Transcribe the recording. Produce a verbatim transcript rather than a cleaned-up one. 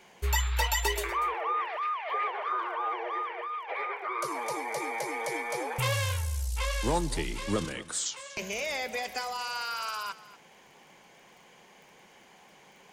Ronti Remix. Hey, बेटवा